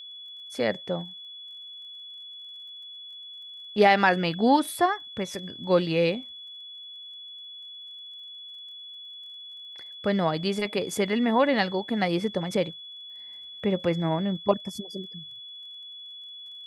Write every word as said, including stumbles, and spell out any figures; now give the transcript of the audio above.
¿cierto? Y además me gusta, pues g- goleé. Pues no, ahí dice que ser el mejor en algo que nadie se toma en serio. Pero pues no, no importa si no se lo toma.